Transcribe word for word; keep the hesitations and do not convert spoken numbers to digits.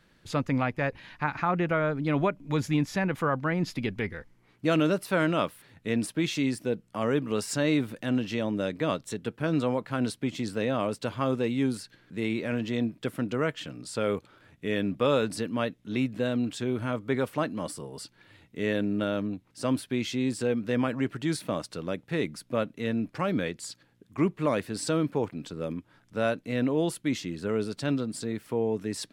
something like that. How, how did our, you know, what was the incentive for our brains to get bigger? Yeah, no, that's fair enough. In species that are able to save energy on their guts, it depends on what kind of species they are as to how they use the energy in different directions. So in birds, it might lead them to have bigger flight muscles. In um, some species, um, they might reproduce faster, like pigs. But in primates, group life is so important to them that in all species there is a tendency for the